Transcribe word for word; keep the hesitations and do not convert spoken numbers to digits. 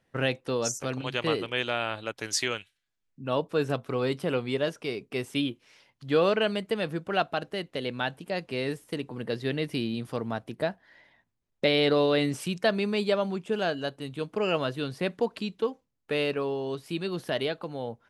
Correcto, Está como actualmente llamándome la, la atención. no, pues aprovechalo, vieras que, que sí. Yo realmente me fui por la parte de telemática, que es telecomunicaciones y informática, pero en sí también me llama mucho la, la atención programación. Sé poquito, pero sí me gustaría como